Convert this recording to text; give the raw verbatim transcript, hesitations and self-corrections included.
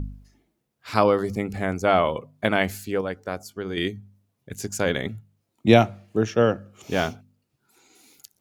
how everything pans out. And I feel like that's really, it's exciting. Yeah, for sure. Yeah.